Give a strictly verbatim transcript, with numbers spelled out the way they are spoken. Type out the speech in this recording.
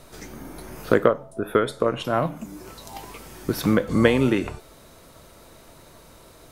So I got the first bunch now. It's ma mainly